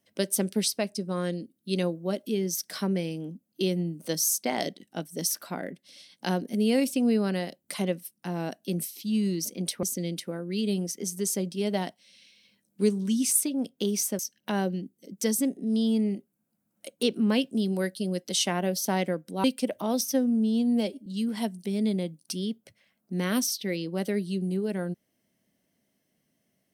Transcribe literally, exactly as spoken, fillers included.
but some perspective on, you know, what is coming in the stead of this card. Um, and the other thing we want to kind of uh, infuse into us and into our readings is this idea that releasing Ace of um, doesn't mean, it might mean working with the shadow side or block. It could also mean that you have been in a deep mastery, whether you knew it or not.